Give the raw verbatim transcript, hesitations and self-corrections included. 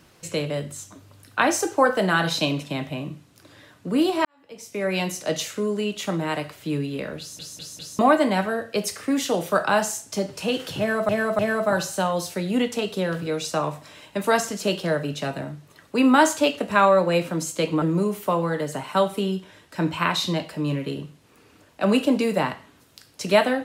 Davids. I support the Not Ashamed campaign. We have experienced a truly traumatic few years. More than ever, it's crucial for us to take care of, care of, care of ourselves, for you to take care of yourself, and for us to take care of each other. We must take the power away from stigma and move forward as a healthy, compassionate community. And we can do that together